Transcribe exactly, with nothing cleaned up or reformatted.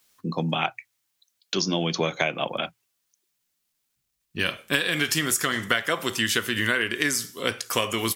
and come back. Doesn't always work out that way. Yeah, and the team that's coming back up with you, Sheffield United, is a club that was